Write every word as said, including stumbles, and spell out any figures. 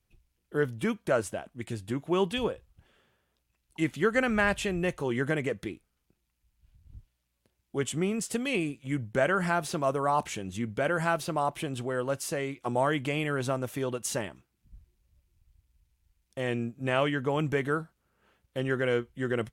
or if Duke does that, because Duke will do it, if you're going to match in nickel, you're going to get beat. Which means to me, you'd better have some other options. You'd better have some options where, let's say, Amari Gaynor is on the field at Sam. And now you're going bigger, and you're gonna you're gonna